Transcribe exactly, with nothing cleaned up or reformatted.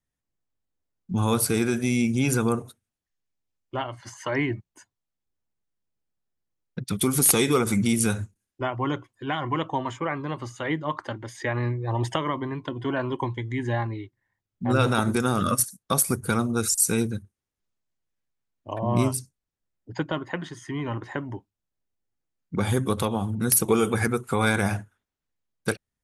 ما هو السيدة دي جيزة برضه. لا، في الصعيد. انت بتقول في الصعيد ولا في الجيزة؟ لا بقول لك، لا انا بقول لك هو مشهور عندنا في الصعيد اكتر، بس يعني انا مستغرب ان انت بتقول عندكم في الجيزه يعني. لا، ده عندكم. عندنا اصل اصل الكلام ده في السيدة، في اه. الجيزة. بس انت ما بتحبش السمين ولا بتحبه؟ بحبه طبعا، لسه بقول لك بحب الكوارع.